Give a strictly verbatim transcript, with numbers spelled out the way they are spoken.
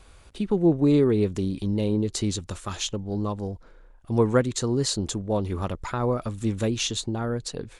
People were weary of the inanities of the fashionable novel, and were ready to listen to one who had a power of vivacious narrative.